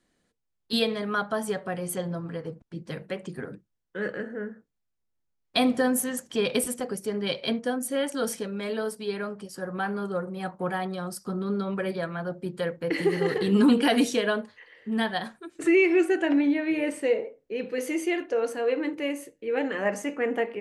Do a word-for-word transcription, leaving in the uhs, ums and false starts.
Y en el mapa sí aparece el nombre de Peter Pettigrew. Ajá. Entonces, que es esta cuestión de, entonces los gemelos vieron que su hermano dormía por años con un hombre llamado Peter Pettigrew y nunca dijeron nada. Sí, justo también yo vi ese. Y pues sí es cierto, o sea, obviamente es, iban a darse cuenta que